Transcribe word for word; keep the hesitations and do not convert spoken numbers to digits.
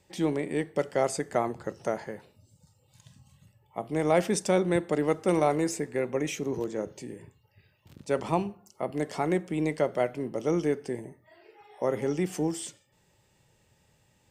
में एक प्रकार से काम करता है। अपने लाइफस्टाइल में परिवर्तन लाने से गड़बड़ी शुरू हो जाती है। जब हम अपने खाने पीने का पैटर्न बदल देते हैं और हेल्दी फूड्स